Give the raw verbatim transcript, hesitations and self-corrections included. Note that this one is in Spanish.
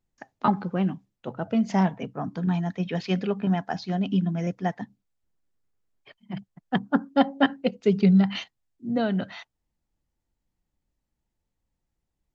Aunque bueno, toca pensar, de pronto imagínate yo haciendo lo que me apasione y no me dé plata. Estoy una... No, no.